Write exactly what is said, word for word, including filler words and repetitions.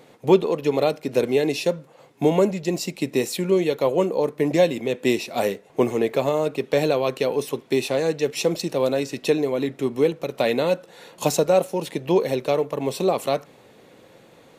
बुध और जुमरात की दरमियानी शब मुमंदी जिनसी की तहसीलों यकागुंड और पिंडियाली में पेश आए। उन्होंने कहा कि पहला वाक़या उस वक्त पेश आया जब शमसी तवानाई से चलने वाली ट्यूबवेल पर तैनात खसादार फोर्स के दो एहलकारों पर मुसल्लह अफराद